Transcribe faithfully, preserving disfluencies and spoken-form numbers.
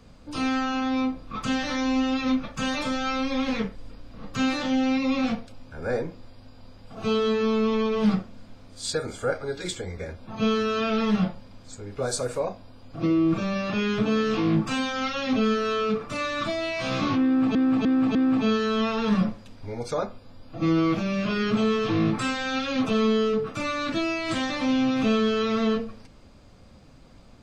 And then seventh fret on the D string again. So we play it so far. One more time.